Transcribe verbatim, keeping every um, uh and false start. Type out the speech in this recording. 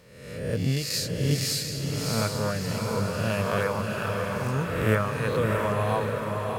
miksi miks mä koen niin näin paljon ja, ja toimivalla alueella.